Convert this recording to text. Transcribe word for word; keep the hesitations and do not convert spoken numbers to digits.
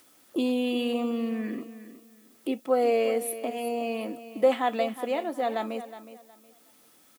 y, y pues eh, dejarla enfriar, o sea, la mezcla